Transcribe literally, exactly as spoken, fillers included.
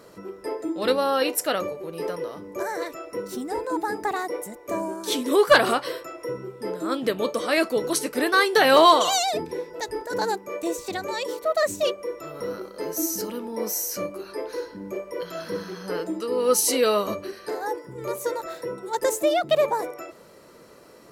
俺はいつからここにいたんだ？ああ、昨日の晩からずっと。昨日から？なんでもっと早く起こしてくれないんだよ。えー、だ、ただだって知らない人だし。ああ、それもそうか。ああ、どうしよう。あ、その、私でよければ。